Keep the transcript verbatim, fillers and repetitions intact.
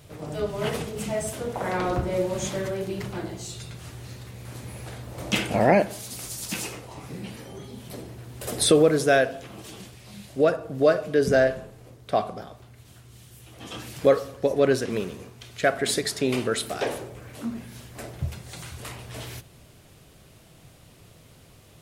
The Lord contests the proud, they will surely be punished. All right. So what is that? What what does that talk about? What what what is it meaning? Chapter sixteen, verse five.